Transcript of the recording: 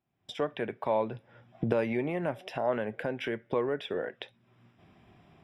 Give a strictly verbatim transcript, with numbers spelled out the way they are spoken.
constructed called the Union of Town and Country Proletariat.